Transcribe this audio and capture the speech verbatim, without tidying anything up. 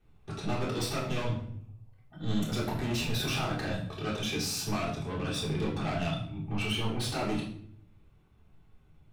To nawet ostatnio mm, zakupiliśmy suszarkę, która też jest smart, wyobraź sobie, do prania. Możesz ją ustawić